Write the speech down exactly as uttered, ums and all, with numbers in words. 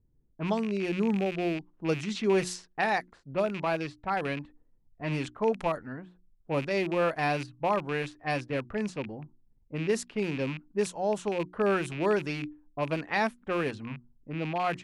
Among the innumerable flagitious acts done by this tyrant and his co-partners, for they were as barbarous as their principal, in this kingdom, this also occurs worthy of an aphorism in the margin.